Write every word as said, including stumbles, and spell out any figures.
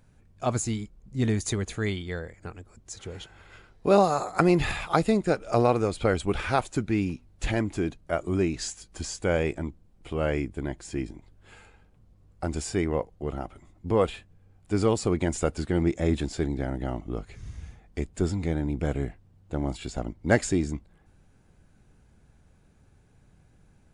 obviously you lose two or three, you're not in a good situation. Well, uh, I mean, I think that a lot of those players would have to be tempted at least to stay and play the next season and to see what would happen. But there's also against that, there's going to be agents sitting down and going, look, it doesn't get any better than what's just happened. Next season,